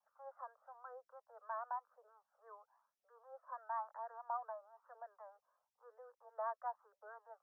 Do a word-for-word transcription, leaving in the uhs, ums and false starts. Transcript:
फिथाइ सामसुमै गेदेमा मानसिनि जिउ, बिनि साननाय आरो मावनायनि सोमोन्दै इलु इला गासैबो लिर